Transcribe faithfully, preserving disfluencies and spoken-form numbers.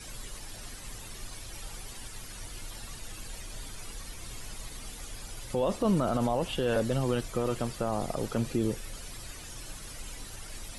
هو اصلا انا ما اعرفش بينها وبين القاهره كام ساعه او كام كيلو.